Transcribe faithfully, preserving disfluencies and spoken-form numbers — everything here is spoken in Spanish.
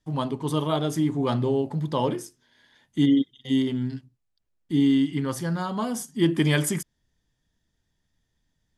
fumando cosas raras y jugando computadores. Y, y, y- y no hacía nada más. Y tenía el six